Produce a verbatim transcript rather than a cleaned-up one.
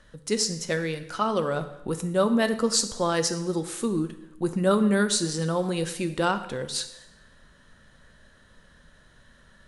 of dysentery and cholera, with no medical supplies and little food, with no nurses and only a few doctors.